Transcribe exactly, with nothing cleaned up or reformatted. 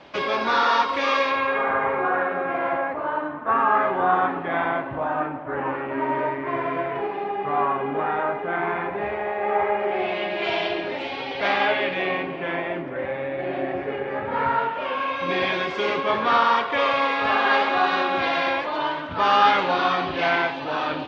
Supermarket, buy one, get one.